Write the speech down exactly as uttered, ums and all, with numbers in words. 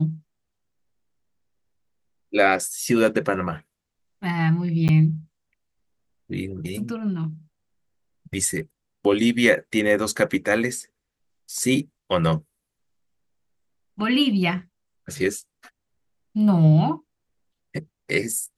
La ciudad de Panamá. Ah, muy bien. Bien, Tu bien. turno. Dice, ¿Bolivia tiene dos capitales? ¿Sí o no? Bolivia. Así es. No. Es